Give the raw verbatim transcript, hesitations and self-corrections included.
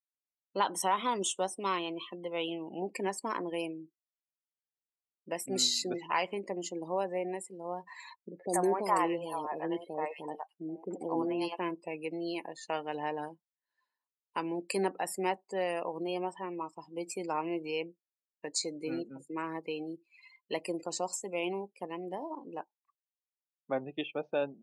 لأ بصراحة أنا مش باسمع يعني حد بعينه، ممكن أسمع أنغام. بس مش إمم، بس مش عارف أنت مش اللي هو زي الناس اللي هو بتموت متسلطة عليها عليها الأغاني الأغاني بتاعتها، بتاعتها، لأ، لأ، ممكن ممكن أغنية أغنية مثلًا تعجبني أشغّلها لها، أو ممكن أبقى سمعت أغنية مثلًا مع صاحبتي لعمرو دياب إمم، فتشدني إمم. فاسمعها تاني، لكن كشخص بعينه والكلام ده لأ. ما عندكيش مثلًا